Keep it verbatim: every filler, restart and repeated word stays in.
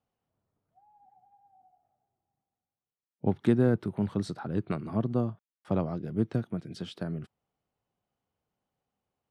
وبكده تكون خلصت حلقتنا النهاردة، فلو عجبتك ما تنساش تعمل